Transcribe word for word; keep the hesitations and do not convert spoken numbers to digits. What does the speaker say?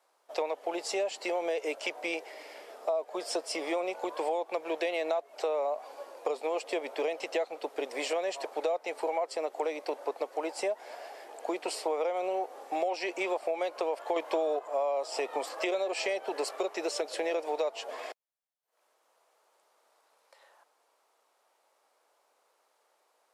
На полиция ще имаме екипи, които са цивилни, които водят наблюдение над празнуващи абитуриенти, тяхното придвижване. Ще подават информация на колегите от Пътна полиция, които своевременно може и в момента, в който се констатира нарушението, да спрат и да санкционират водач.